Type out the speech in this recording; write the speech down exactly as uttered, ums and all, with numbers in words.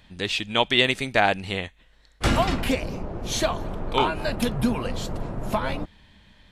There should not be anything bad in here. Okay, so, oh. on the to-do list, find...